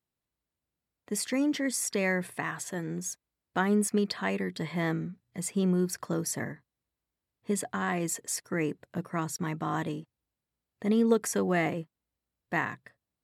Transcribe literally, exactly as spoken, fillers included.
The stranger's stare fastens, binds me tighter to him as he moves closer. His eyes scrape across my body. Then he looks away, back